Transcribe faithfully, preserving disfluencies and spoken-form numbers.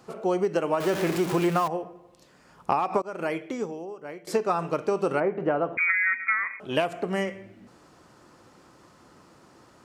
कोई भी दरवाज़ा खिड़की खुली ना हो। आप अगर राइटी हो, राइट से काम करते हो तो राइट ज़्यादा, लेफ्ट में